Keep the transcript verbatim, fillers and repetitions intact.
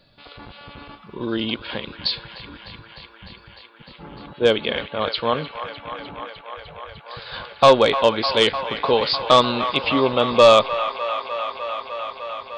Repaint. There we go, now let's run. Oh wait, obviously, of course. Um, if you remember